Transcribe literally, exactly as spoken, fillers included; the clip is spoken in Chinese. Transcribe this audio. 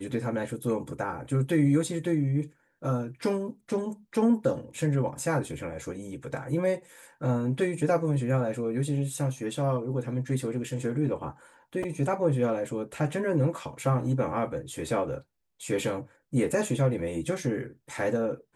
对他们来说作用不大，就是对于尤其是对于呃中中中等甚至往下的学生来说意义不大，因为嗯，对于绝大部分学校来说，尤其是像学校如果他们追求这个升学率的话，对于绝大部分学校来说，他真正能考上一本二本学校的学生，也在学校里面也就是排的。